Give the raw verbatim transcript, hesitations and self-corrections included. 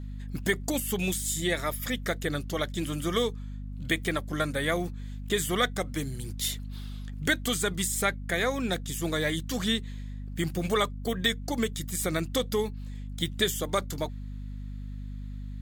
Mpekoso musiera Afrika kenantola kinzonzolo bekena kulanda yau kezola kabe mingi. Beto zabisaka yau na kizunga ya Ituri pimpumbula kode kome kitisa na ntoto kite swabatu